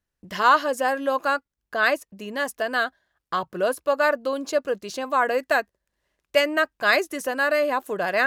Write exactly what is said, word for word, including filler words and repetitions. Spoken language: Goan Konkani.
धा हजार लोकांक कांयच दिनासतना आपलोच पगार दोनशे प्रतिशें वाडयतात तेन्ना कांयच दिसना रे ह्या फुडाऱ्यांक?